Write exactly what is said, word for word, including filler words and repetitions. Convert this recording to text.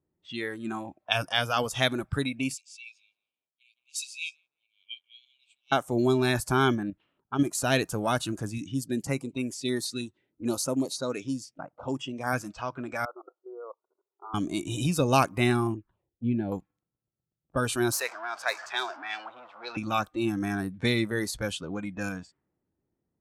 year, you know, as as I was having a pretty decent season. This is it for one last time, and I'm excited to watch him because he, he's been taking things seriously, you know, so much so that he's like coaching guys and talking to guys on the field. Um, he's a lockdown, you know, first round, second round type talent, man, when he's really locked in, man. Very, very special at what he does.